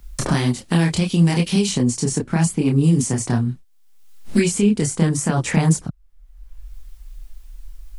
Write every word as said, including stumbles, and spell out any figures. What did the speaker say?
plant and are taking medications to suppress the immune system. Received a stem cell transplant.